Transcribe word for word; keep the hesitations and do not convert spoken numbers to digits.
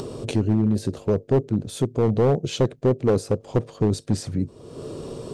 qui réunit ces trois peuples. Cependant, chaque peuple a sa propre spécificité.